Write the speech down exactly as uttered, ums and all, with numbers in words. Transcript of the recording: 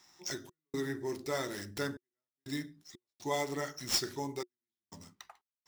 è quello di riportare in tempi rapidi la squadra in seconda divisione.